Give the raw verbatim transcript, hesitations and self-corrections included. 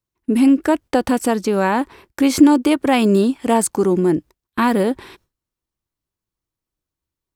भेंकट तथाचार्यआ कृष्णदेव रायनि राजगुरुमोन आरो